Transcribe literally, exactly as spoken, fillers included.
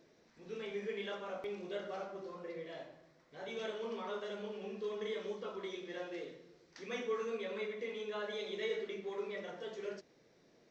முதுமை மிகு நிலப்பரப்பின் முதற் பரப்பு தோன்றிவிட நதிவரும் முன் மணல் தரும் முன் முன் தோன்றிய மூத்த குடியில் பிறந்து இமை பொழுதும் எம்மை விட்டு நீங்காது என் இதய துடிப்போடும் என் ரத்த சுழற்சி